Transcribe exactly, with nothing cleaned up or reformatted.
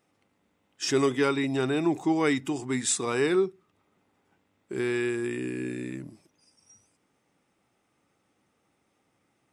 שנוגע לענייננו, כור ההיתוך בישראל.